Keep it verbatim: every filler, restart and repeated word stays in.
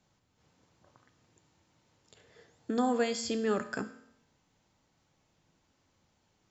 новая семерка